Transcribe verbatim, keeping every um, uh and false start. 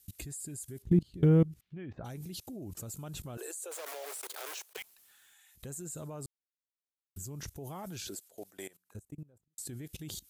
Die Kiste ist wirklich, äh, nö, ist eigentlich gut. Was manchmal ist, dass er morgens nicht anspringt. Das ist aber so, so ein sporadisches Problem. Das Ding, das musst du wirklich